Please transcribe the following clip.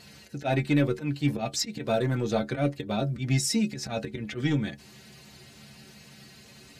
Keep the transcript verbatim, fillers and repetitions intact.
तारिकीन वतन की वापसी के बारे में मुज़ाकरात के बाद बीबीसी के साथ एक इंटरव्यू में